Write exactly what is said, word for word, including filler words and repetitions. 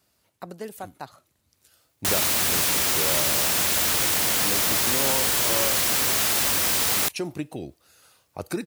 Абдель-Фаттах. Да. Значит, но в чем прикол? Открыть